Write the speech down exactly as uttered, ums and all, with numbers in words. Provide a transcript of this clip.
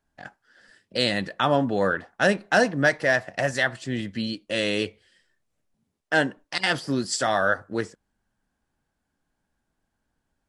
Yeah. And I'm on board. I think I think Metcalf has the opportunity to be a an absolute star with